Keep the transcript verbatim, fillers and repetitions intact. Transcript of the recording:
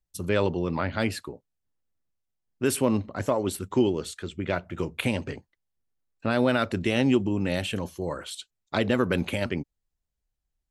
available in my high school. This one I thought was the coolest because we got to go camping. And I went out to Daniel Boone National Forest. I'd never been camping.